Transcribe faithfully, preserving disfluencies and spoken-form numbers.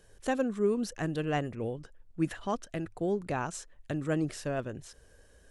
seven rooms and a landlord, with hot and cold gas and running servants.